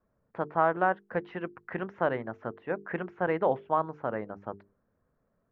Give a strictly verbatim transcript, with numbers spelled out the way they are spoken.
Tatarlar kaçırıp Kırım Sarayı'na satıyor. Kırım Sarayı da Osmanlı Sarayı'na satıyor.